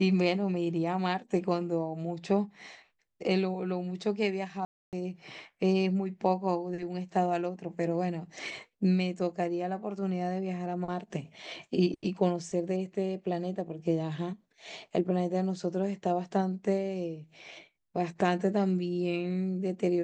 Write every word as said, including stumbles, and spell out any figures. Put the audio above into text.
Y bueno, me iría a Marte cuando mucho, eh, lo, lo mucho que he viajado eh, es muy poco de un estado al otro, pero bueno, me tocaría la oportunidad de viajar a Marte y, y conocer de este planeta, porque ya, ajá, el planeta de nosotros está bastante, bastante también deteriorado.